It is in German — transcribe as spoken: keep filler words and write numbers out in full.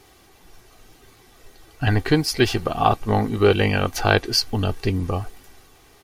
Eine künstliche Beatmung über längere Zeit ist unabdingbar.